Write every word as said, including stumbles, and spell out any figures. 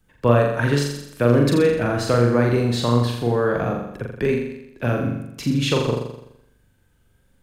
But I just fell into it. I uh, started writing songs for uh, a big um, T V show called